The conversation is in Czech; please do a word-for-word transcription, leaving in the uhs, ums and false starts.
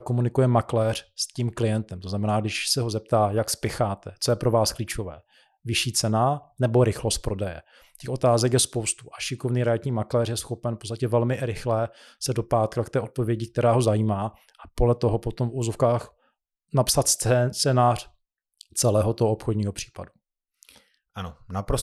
komunikuje makléř s tím klientem. To znamená, když se ho zeptá, jak spěcháte, co je pro vás klíčové, vyšší cena nebo rychlost prodeje. Těch otázek je spoustu a šikovný realitní makléř je schopen v podstatě velmi rychle se dopátrat k té odpovědi, která ho zajímá a podle toho potom v úzovkách napsat scénář celého toho obchodního případu. Ano, naprosto